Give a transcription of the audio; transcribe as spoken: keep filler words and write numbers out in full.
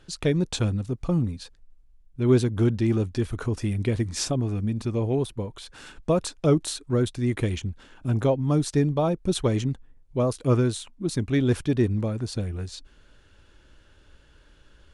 came the turn of the ponies. There was a good deal of difficulty in getting some of them into the horse-box, but Oates rose to the occasion and got most in by persuasion, whilst others were simply lifted in by the sailors.